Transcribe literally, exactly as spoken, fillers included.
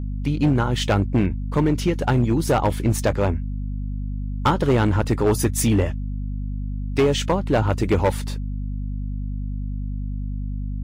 die ihm nahestanden, kommentiert ein User auf Instagram. Adrian hatte große Ziele. Der Sportler hatte gehofft,